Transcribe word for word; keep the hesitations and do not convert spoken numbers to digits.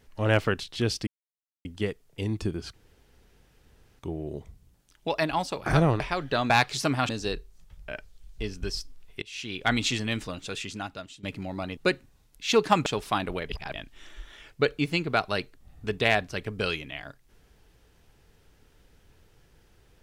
on efforts just to get into the school. Well, and also, how, I don't, how dumb back somehow is it? Uh, is this is she? I mean, she's an influencer, so she's not dumb. She's making more money, but she'll come. She'll find a way to get in. But you think about like the dad's like a billionaire.